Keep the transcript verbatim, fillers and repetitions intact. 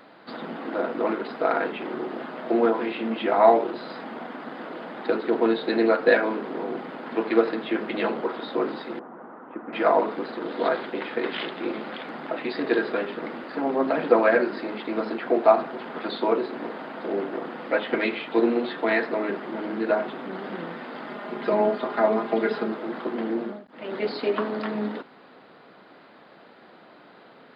da, da universidade, como é o regime de aulas. Tanto que eu, quando eu estudei na Inglaterra, eu, eu troquei bastante opinião com professores, assim, tipo de aulas que nós temos lá, é bem diferente daqui. Acho que isso é interessante, né? Isso é uma vantagem da U E R S, assim, a gente tem bastante contato com os professores, né? Então, praticamente todo mundo se conhece na unidade. Uhum. Então, tu acaba conversando com todo mundo. É investir em